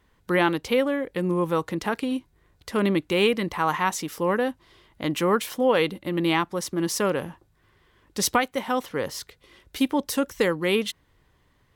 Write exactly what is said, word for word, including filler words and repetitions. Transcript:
Breonna Taylor in Louisville, Kentucky, Tony McDade in Tallahassee, Florida, and George Floyd in Minneapolis, Minnesota. Despite the health risk, people took their rage